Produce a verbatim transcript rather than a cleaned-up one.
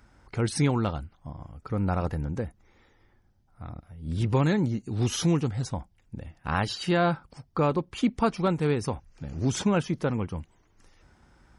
결승에 올라간 어, 그런 나라가 됐는데 어, 이번엔 이, 우승을 좀 해서 네, 아시아 국가도 피파 주간 대회에서 네, 우승할 수 있다는 걸 좀